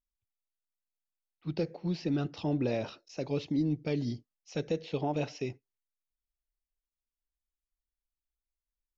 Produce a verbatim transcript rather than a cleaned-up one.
Tout à coup ses mains tremblèrent, sa grosse mine pâlit, sa tête se renversait.